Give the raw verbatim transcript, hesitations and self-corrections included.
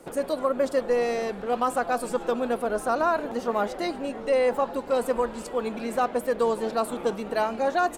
Se tot vorbește de rămas acasă o săptămână fără salar, de șomaj tehnic, de faptul că se vor disponibiliza peste douăzeci la sută dintre angajați.